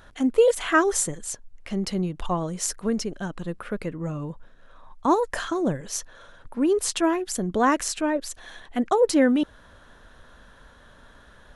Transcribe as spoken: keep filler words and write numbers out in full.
And these houses, continued Polly, squinting up at a crooked row, all colors, green stripes and black stripes, and oh dear me,